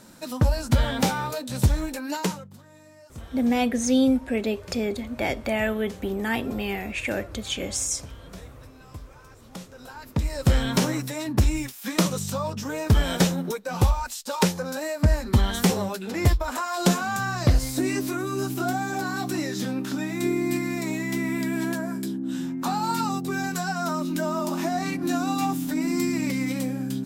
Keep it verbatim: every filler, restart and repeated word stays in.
The magazine predicted that there would be nightmare shortages.